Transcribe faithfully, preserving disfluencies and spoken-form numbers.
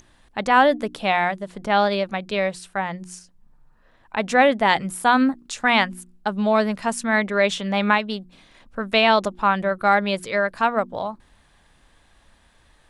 I doubted the care, the fidelity of my dearest friends. I dreaded that in some trance of more than customary duration they might be prevailed upon to regard me as irrecoverable.